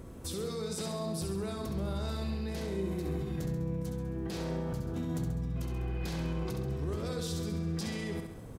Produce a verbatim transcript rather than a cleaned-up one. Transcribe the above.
Threw his arms around my knee, brushed the deep